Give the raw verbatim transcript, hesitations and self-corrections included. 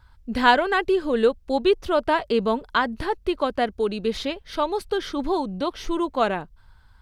ধারণাটি হল পবিত্রতা এবং আধ্যাত্মিকতার পরিবেশে সমস্ত শুভ উদ্যোগ শুরু করা।